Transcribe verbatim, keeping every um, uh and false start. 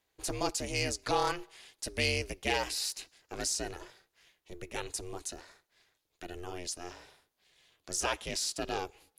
To mutter he is gone to be the guest of a sinner. He began to mutter, but a noise there. But Zacchaeus stood up